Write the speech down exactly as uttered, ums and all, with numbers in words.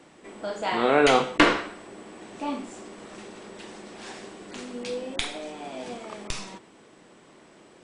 Cosa? No, no, no. Dance.